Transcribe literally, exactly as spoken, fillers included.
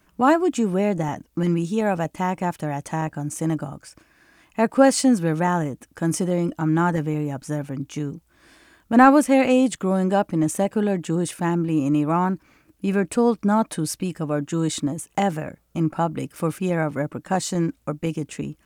Why would you wear that when we hear of attack after attack on synagogues? Her questions were valid, considering I'm not a very observant Jew. When I was her age, growing up in a secular Jewish family in Iran, we were told not to speak of our Jewishness ever in public for fear of repercussion or bigotry.